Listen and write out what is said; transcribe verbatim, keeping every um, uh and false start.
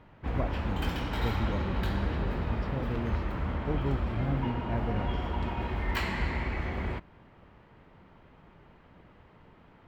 questioning what he was until there was overwhelming evidence